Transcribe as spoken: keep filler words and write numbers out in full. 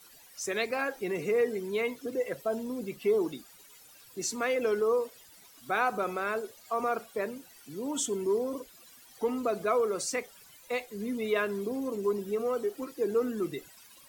Sénégal ina heewi ñeeñɗuɓe e fannuuji keewɗi. Ismaïla Lo, Baaba Maal, Omar Pène, Youssou Ndour, Kumba Gawlo Seck e Wiwiane Ndour ngoni yimooɓe ɓurɓe lollude.